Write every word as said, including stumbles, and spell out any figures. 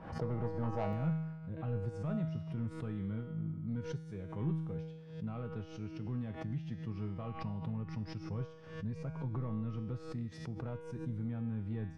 kompleksowych rozwiązaniach, ale wyzwanie, przed którym stoimy, my wszyscy jako ludzkość, no ale też szczególnie aktywiści, którzy walczą o tą lepszą przyszłość, no jest tak ogromne, że bez tej współpracy i wymiany wiedzy,